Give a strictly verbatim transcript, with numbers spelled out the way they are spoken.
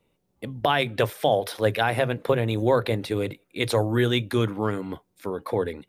by default, like I haven't put any work into it, it's a really good room for recording.